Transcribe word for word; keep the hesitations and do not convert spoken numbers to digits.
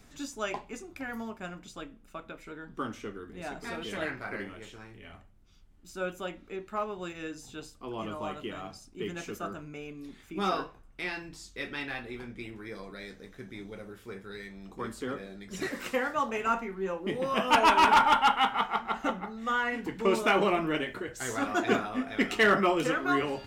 Just like, isn't caramel kind of just like fucked up sugar? Burnt sugar, basically. Yeah, so it's yeah, like pretty much. Usually. Yeah. So it's like it probably is just a lot you know, of like a lot of yeah, things, even if sugar. It's not the main feature. Well, and it may not even be real, right? It could be whatever flavoring corn syrup. In. Exactly. Caramel may not be real. Whoa! Mind blown. Post that one on Reddit, Chris. I will. I will, I will. Caramel isn't caramel, real.